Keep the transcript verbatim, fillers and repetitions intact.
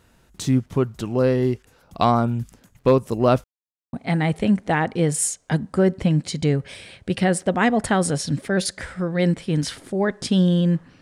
to put delay on both the left. And I think that is a good thing to do, because the Bible tells us in First Corinthians fourteen,